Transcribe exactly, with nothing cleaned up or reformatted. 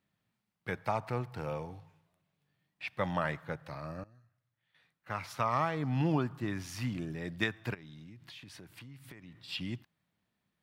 pe tatăl tău și pe maică ta, ca să ai multe zile de trăit și să fii fericit